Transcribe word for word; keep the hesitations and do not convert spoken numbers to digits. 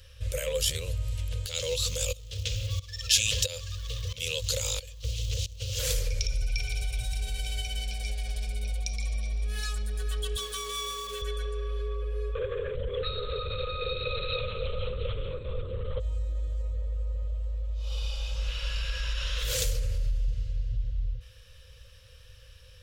Preložil Karol Chmel. Číta Milo Kráľ.